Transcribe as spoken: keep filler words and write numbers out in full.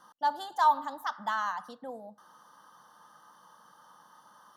แล้วพี่จองทั้งสัปดาห์คิดดู